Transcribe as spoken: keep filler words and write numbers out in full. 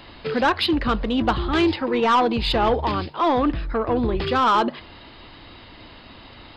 production company behind her reality show On OWN, Her Only Job,